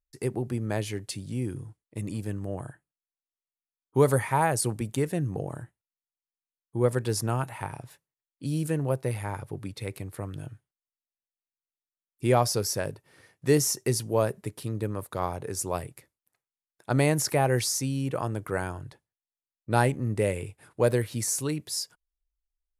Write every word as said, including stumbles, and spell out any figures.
it will be measured to you and even more. Whoever has will be given more. Whoever does not have, even what they have will be taken from them. He also said, "This is what the kingdom of God is like. A man scatters seed on the ground. Night and day, whether he sleeps